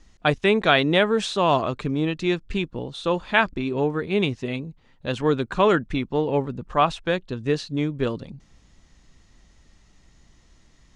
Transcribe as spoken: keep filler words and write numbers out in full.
I think I never saw a community of people so happy over anything as were the colored people over the prospect of this new building.